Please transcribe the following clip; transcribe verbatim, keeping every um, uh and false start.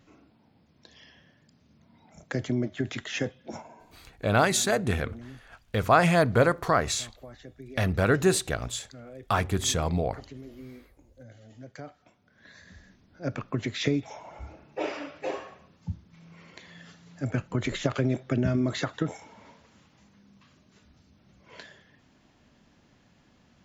And I said to him, if I had better price and better discounts, I could sell more.